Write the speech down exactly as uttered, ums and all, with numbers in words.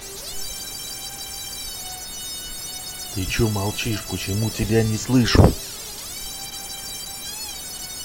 Ты чё молчишь? Почему тебя не слышу?